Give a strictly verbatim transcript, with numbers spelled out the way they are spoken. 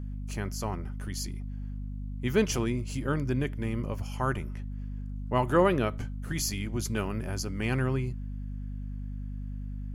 Canson Creasy. Eventually, he earned the nickname of Harding. While growing up, Creasy was known as a mannerly,